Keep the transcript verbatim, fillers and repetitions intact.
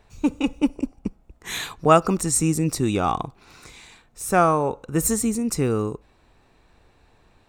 Welcome to season two, y'all. So this is season two.